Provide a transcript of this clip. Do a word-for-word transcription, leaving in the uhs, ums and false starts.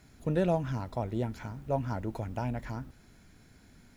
คุณได้ลองหาก่อนหรือยังคะลองหาดูก่อนได้นะคะ